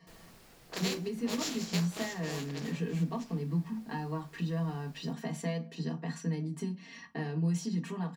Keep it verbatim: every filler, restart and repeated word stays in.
Mais, mais c'est drôle que tu dis ça. Euh, je, je pense qu'on est beaucoup à avoir plusieurs, euh, plusieurs facettes, plusieurs personnalités. Euh, moi aussi, j'ai toujours l'impression